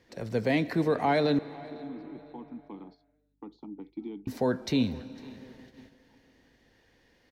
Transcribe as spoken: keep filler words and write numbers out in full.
of the Vancouver Island fourteen.